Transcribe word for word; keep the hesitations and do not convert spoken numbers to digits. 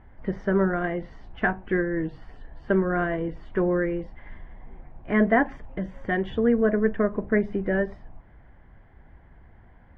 to summarize chapters, summarize stories, and that's essentially what a rhetorical précis does.